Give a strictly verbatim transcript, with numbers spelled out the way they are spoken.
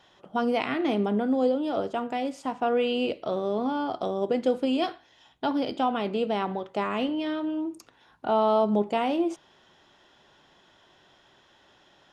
hoang dã này mà nó nuôi giống như ở trong cái safari ở ở bên châu Phi á, nó sẽ cho mày đi vào một cái um, ờ, một cái